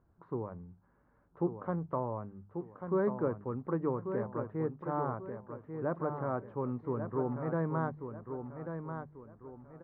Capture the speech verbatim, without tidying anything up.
ส่วนทุกขั้นตอนเพื่อให้เกิดผลประโยชน์แก่ประเทศชาติและประชาชนส่วนรวมให้ได้มาก